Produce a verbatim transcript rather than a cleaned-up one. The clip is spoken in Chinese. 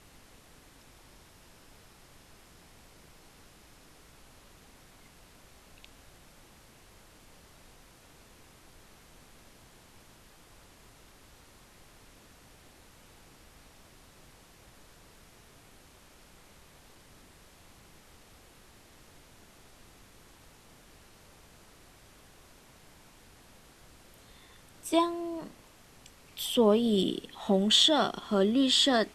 这样，所以红色和绿色